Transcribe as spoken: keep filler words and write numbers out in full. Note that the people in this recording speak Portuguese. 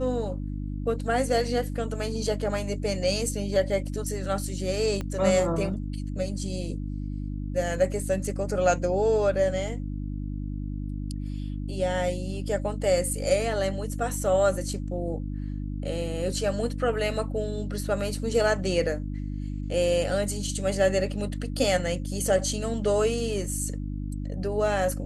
quanto mais velho a gente vai ficando também, a gente já quer uma independência, a gente já quer que tudo seja do nosso jeito, né? Tem um Aham. pouquinho também de, da, da questão de ser controladora, né? E aí, o que acontece? Ela é muito espaçosa, tipo, é, eu tinha muito problema com, principalmente com geladeira. É, antes a gente tinha uma geladeira aqui muito pequena, e que só tinham dois, duas,